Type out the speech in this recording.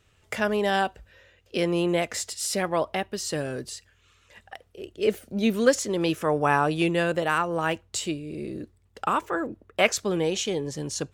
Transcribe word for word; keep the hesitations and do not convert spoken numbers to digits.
coming up in the next several episodes. If you've listened to me for a while, you know that I like to offer explanations and support